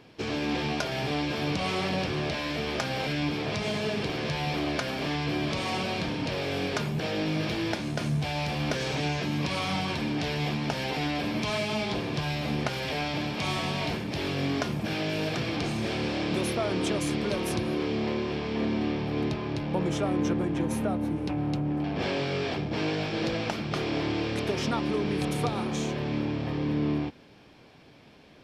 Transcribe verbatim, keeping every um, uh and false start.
Dostałem cios w plecy, bo myślałem, że będzie ostatni. Ktoś napluł mi w twarz.